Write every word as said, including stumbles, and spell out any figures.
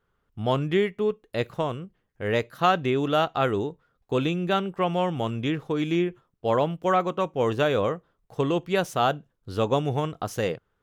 মন্দিৰটোত এখন ৰেখা দেউলা আৰু কলিঙ্গানক্ৰমৰ মন্দিৰ শৈলীৰ পৰম্পৰাগত পৰ্যায়ৰ খলপীয়া ছাদ জগমোহন আছে।